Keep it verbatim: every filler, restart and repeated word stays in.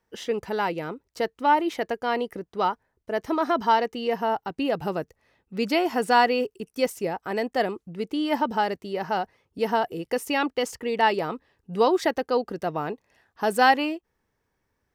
शृङ्खलायां चत्वारि शतकानि कृत्वा प्रथमः भारतीयः अपि अभवत्, विजय् हज़ारे इत्यस्य अनन्तरं द्वितीयः भारतीयः यः एकस्यां टेस्ट् क्रीडायां द्वौ शतकौ कृतवान्, हज़ारे